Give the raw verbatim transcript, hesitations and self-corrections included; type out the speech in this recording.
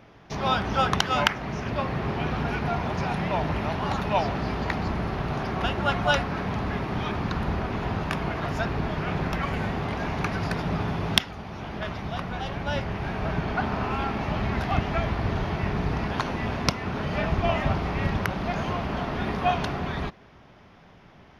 Go, go, go. Play, play, play.